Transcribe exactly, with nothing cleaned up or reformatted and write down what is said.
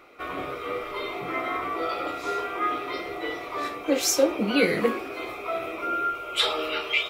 They're so weird.